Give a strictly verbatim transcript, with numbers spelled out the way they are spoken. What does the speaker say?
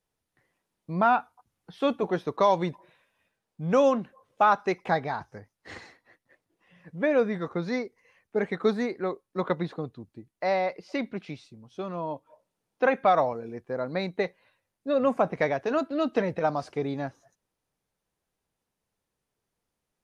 Ma sotto questo Covid non fate cagate. Ve lo dico così perché così lo, lo capiscono tutti. È semplicissimo, sono tre parole letteralmente. No, non fate cagate, non, non tenete la mascherina.